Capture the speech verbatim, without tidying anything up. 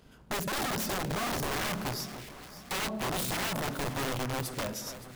Mas mesmo assim, nós, Marcos, ela usava a campanha de mãos peças.